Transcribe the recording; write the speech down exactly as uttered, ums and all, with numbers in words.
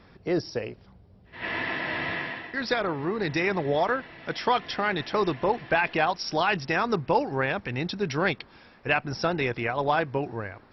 is safe. Here's how to ruin a day in the water. A truck trying to tow the boat back out slides down the boat ramp and into the drink. It happened Sunday at the Alawai boat ramp.